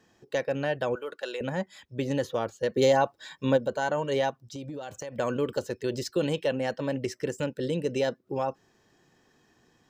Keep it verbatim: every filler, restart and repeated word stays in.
क्या करना है, डाउनलोड कर लेना है बिजनेस व्हाट्सएप। ये आप मैं बता रहा हूँ ना, ये आप जीबी व्हाट्सएप डाउनलोड कर सकते हो। जिसको नहीं करने आता मैंने डिस्क्रिप्शन पे लिंक दिया, वहाँ